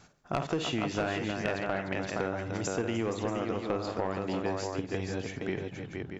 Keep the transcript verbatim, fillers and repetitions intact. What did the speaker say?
After she resigned as Prime Minister, Mister Lee was one of the first foreign leaders to pay her tribute.